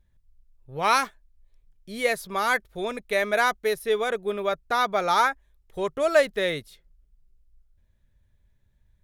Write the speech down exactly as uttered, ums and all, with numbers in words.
वाह! ई smartphone camera पेशेवर गुणवत्ता बला फोटो लैत अछि।